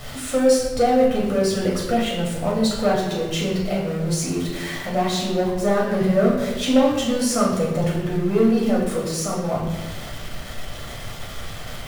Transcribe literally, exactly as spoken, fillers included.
first direct and personal expression of honest gratitude she had ever received, and as she walked down the hill, she wanted to do something that would be really helpful to someone.